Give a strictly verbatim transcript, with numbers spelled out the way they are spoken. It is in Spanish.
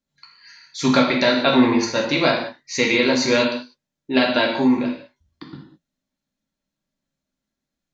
Su capital administrativa sería la ciudad Latacunga.